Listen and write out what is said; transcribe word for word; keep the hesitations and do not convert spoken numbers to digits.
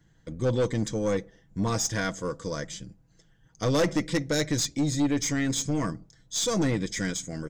A good-looking toy, must-have for a collection. I like that Kickback is easy to transform. So many of the Transformers